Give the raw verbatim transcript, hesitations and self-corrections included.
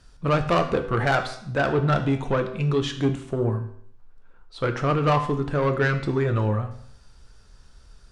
but I thought that perhaps that would not be quite English good form, so I trotted off with a telegram to Leonora.